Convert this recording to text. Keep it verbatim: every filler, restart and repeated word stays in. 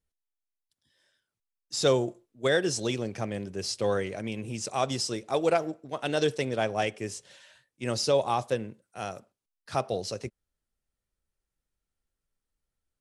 So where does Leland come into this story? I mean, he's obviously, uh, what I, another thing that I like is, you know, so often uh, couples, I think